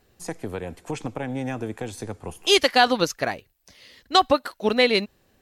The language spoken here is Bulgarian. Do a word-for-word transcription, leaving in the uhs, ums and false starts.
Всякакви варианти. Какво ще направим? Ние няма да ви кажа сега просто. И така до безкрай. Но пък Корнелия